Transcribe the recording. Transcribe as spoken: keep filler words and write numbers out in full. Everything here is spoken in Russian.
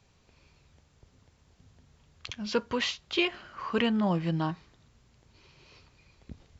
запусти хреновина